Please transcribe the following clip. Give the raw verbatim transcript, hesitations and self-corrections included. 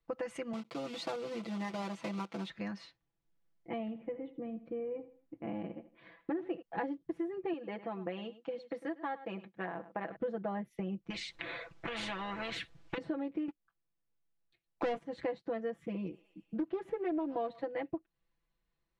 Acontece muito nos Estados Unidos, né? A galera sai matando as crianças. É, infelizmente. É... Mas assim, a gente precisa entender também que a gente precisa estar atento para os adolescentes, para os jovens, principalmente com essas questões assim, do que o cinema mostra, né? Porque